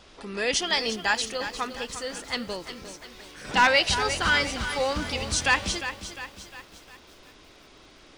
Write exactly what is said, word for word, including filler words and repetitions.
commercial and industrial complexes and buildings. Directional signs inform, give instructions.